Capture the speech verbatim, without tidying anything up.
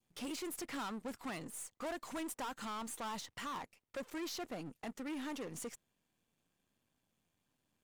Vacations to come with Quince. Go to quince.com slash pack for free shipping and three hundred sixty